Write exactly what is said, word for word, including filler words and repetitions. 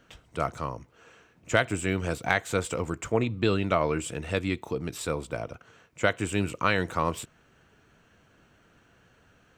dot com. TractorZoom has access to over twenty billion dollars in heavy equipment sales data. TractorZoom's Iron Comps